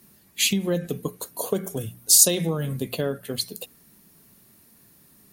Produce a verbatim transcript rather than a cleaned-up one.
She read the book quickly, savouring the characters that came.